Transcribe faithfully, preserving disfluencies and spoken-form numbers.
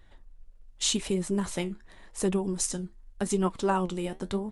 "She fears nothing," said Ormiston, as he knocked loudly at the door.